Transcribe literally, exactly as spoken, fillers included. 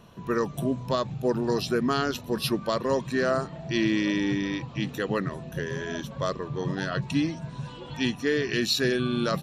preocupa por los demás, por su parroquia y, y que bueno, que es párroco aquí y que es el